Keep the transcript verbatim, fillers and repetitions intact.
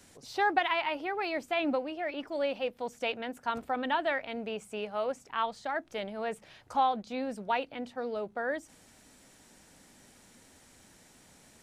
Sure, but I, I hear what you're saying, but we hear equally hateful statements come from another N B C host, Al Sharpton, who has called Jews white interlopers.